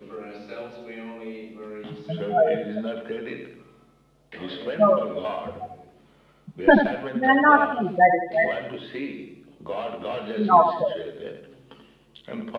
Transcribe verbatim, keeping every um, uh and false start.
For ourselves, we only worry. So it is not credit. It is meant for God. We are servants of God. We want to see God. God just is situated. And